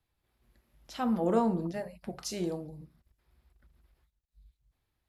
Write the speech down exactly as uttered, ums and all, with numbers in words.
참 어려운 문제네. 복지 이런 거는.